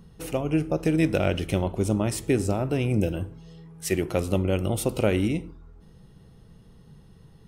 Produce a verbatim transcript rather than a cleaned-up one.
Fraude de paternidade, que é uma coisa mais pesada ainda, né? Seria o caso da mulher não só trair,